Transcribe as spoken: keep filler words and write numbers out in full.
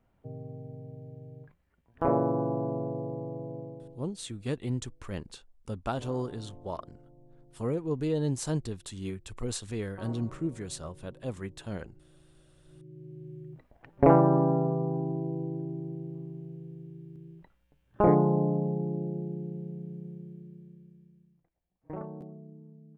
Once you get into print, the battle is won, for it will be an incentive to you to persevere and improve yourself at every turn.